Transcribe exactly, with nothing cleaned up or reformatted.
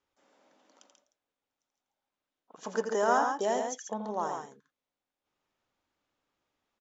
в джи ти эй пять онлайн